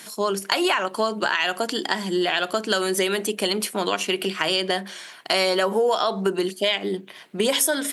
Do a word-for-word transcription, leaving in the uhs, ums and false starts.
خالص. اي علاقات بقى، علاقات الاهل، علاقات لو زي ما انتي اتكلمتي في موضوع شريك الحياة ده، آه لو هو اب بالفعل بيحصل